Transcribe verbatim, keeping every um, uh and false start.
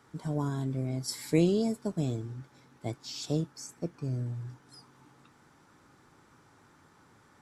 to wander as free as the wind that shapes the dunes.